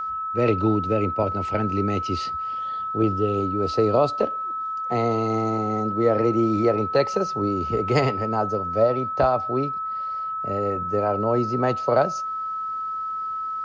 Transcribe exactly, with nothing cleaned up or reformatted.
very good, very important friendly matches with the U S A roster. And we are ready here in Texas. We, again, another very tough week. Uh, there are no easy match for us.